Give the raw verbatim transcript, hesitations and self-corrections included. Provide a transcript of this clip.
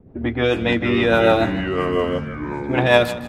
It'd be good, maybe uh, two and a half.